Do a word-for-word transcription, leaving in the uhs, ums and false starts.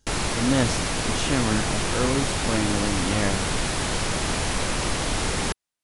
The mist, the shimmer of early spring were in the air.